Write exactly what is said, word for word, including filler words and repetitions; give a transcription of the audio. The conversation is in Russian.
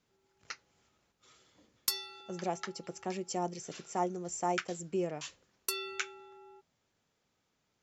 здравствуйте, подскажите адрес официального сайта сбера.